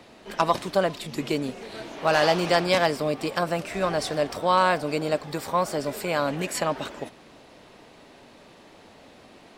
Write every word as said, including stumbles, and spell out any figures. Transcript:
Avoir tout le temps l'habitude de gagner. Voilà, l'année dernière, elles ont été invaincues en National trois, elles ont gagné la Coupe de France, elles ont fait un excellent parcours.